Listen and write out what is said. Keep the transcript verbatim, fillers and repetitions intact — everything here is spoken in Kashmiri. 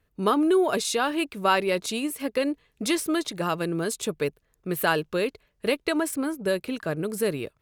ممنوعہ اشیاء ہٕکۍ واریاہ چیز ہٮ۪کن جسمٕچ گہاوَن منٛز چھُپِتھ، مثال پٲٹھۍ ریکٹمس منٛز دٲخٕل کرنُک ذٔریعہٕ۔